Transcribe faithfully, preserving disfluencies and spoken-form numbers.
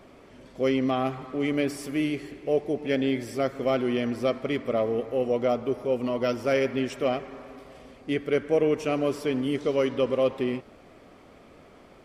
kojima u ime svih okupljenih zahvaljujem za pripravu ovoga duhovnoga zajedništva i preporučamo se njihovoj dobroti